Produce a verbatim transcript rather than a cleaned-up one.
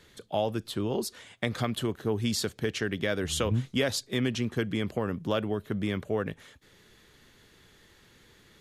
all the tools and come to a cohesive picture together. So mm-hmm. yes, imaging could be important. Blood work could be important.